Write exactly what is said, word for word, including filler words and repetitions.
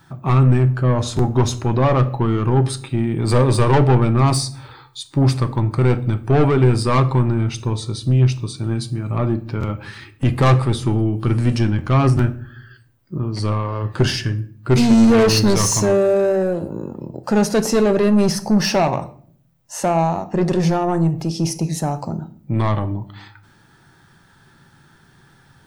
a ne kao svog gospodara koji je robski, za, za robove nas spušta konkretne povelje, zakone, što se smije, što se ne smije raditi i kakve su predviđene kazne za kršenje. kršenje I još nas e, kroz to cijelo vrijeme iskušava sa pridržavanjem tih istih zakona. Naravno.